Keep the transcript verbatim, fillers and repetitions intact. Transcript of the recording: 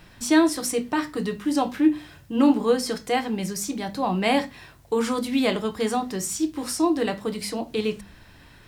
Tiens, sur ces parcs de plus en plus nombreux sur terre, mais aussi bientôt en mer. Aujourd'hui, elles représentent six pour cent de la production électrique.